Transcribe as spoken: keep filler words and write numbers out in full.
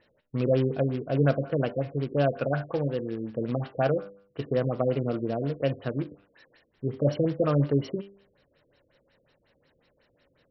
Mira, hay, hay, hay una parte en la clase que queda atrás como del, del más caro, que se llama Baile Inolvidable, Cancha V I P, y está a ciento noventa y cinco.